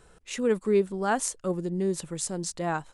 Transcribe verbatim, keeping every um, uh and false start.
she would have grieved less over the news of her son's death.